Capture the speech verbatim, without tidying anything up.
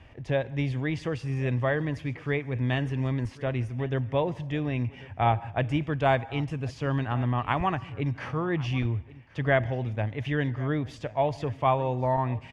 to these resources, these environments we create with men's and women's studies, where they're both doing uh, a deeper dive into the Sermon on the Mount. I want to encourage you to grab hold of them. If you're in groups, to also follow along